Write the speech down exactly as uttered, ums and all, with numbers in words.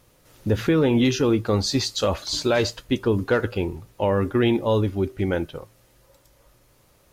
The filling usually consists of sliced pickled gherkin or green olive with pimento.